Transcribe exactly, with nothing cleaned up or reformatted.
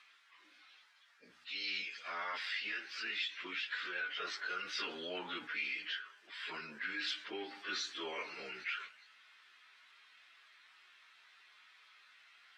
Die A vierzig durchquert das ganze Ruhrgebiet, von Duisburg bis Dortmund.